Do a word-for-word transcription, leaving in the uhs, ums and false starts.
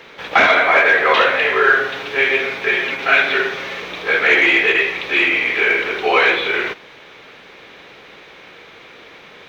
I went by their door and they were, they didn't, they didn't answer. That maybe they, the, the, the boys are